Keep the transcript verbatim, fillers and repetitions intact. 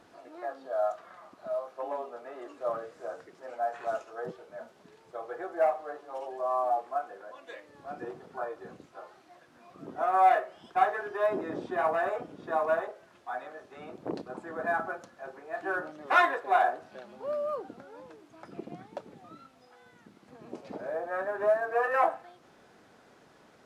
to catch uh, uh, below the knee, so it's, uh, it's in a nice laceration there. So, but he'll be operational uh, Monday, right? Monday. Monday he can play again. So. All right. Tiger today is Chalet. Chalet. My name is Dean. Let's see what happens as we enter Tiger Splash. And enter Daniel.